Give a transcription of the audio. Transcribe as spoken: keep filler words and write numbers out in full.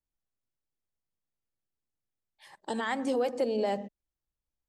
انا عندي هوايه